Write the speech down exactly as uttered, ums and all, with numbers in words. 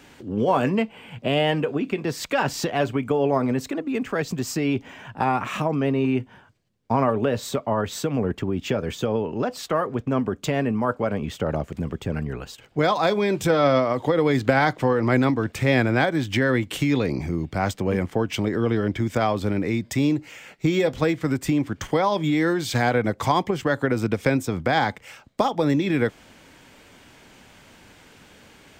one, and we can discuss as we go along. And it's going to be interesting to see uh, how many on our lists are similar to each other. So let's start with number ten. And Mark, why don't you start off with number ten on your list? Well, I went uh, quite a ways back for my number ten, and that is Jerry Keeling, who passed away, unfortunately, earlier in two thousand eighteen. He uh, played for the team for twelve years, had an accomplished record as a defensive back, but when they needed a